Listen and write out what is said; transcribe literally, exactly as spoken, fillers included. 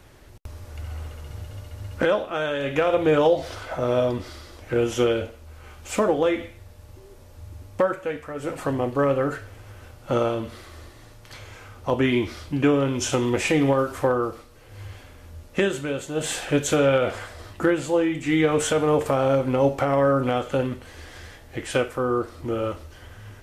Well, I got a mill. Um, it was a sort of late birthday present from my brother. Um, I'll be doing some machine work for his business. It's a Grizzly G O seven oh five, no power, nothing, except for the